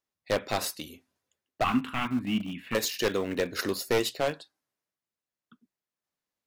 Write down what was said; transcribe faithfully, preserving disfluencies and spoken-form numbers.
Herr Pasty, beantragen Sie die Feststellung der Beschlussfähigkeit?